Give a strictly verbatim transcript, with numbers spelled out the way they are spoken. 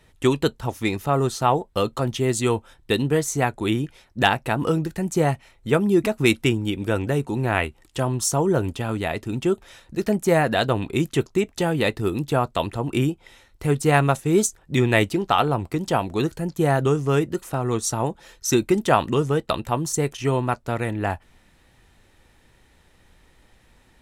Chủ tịch Học viện Phaolô sáu ở Concesio, tỉnh Brescia của Ý, đã cảm ơn Đức Thánh Cha, giống như các vị tiền nhiệm gần đây của Ngài trong sáu lần trao giải thưởng trước. Đức Thánh Cha đã đồng ý trực tiếp trao giải thưởng cho Tổng thống Ý. Theo cha Maffis, điều này chứng tỏ lòng kính trọng của Đức Thánh Cha đối với Đức Phaolô sáu, sự kính trọng đối với Tổng thống Sergio Mattarella.